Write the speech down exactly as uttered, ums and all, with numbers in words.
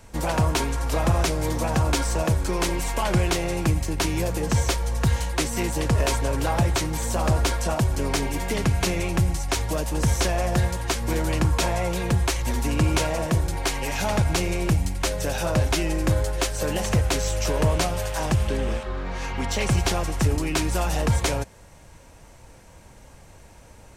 Round we run all around in circles, spiraling into the abyss. This is it, there's no light inside the tunnel. We did things, words were said, we're in pain. In the end, it hurt me to hurt you, so let's get this trauma out the way. We chase each other till we lose our heads going.